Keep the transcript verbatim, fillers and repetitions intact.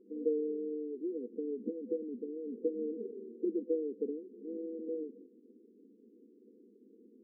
And, uh, yeah, so John told me to, so looking forward to that. And, uh,